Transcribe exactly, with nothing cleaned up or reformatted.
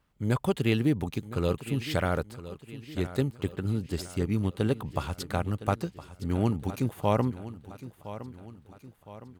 مےٚ کھوٚت railway booking clerk سنٛد شرارت ییٚلہ تٔمۍ ٹکٹن ہنٛز دٔستیابی متعلق بحث کرنہٕ پتہٕ میون بکنگ فارم